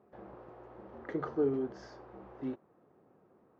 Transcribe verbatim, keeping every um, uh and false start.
concludes